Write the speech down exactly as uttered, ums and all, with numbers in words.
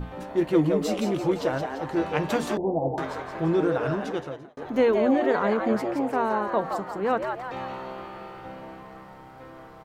이렇게 움직임이 보이지 않, 그 안철수 후보는 오늘은 안 움직였다. 네, 오늘은 아예 공식 행사가 없었고요.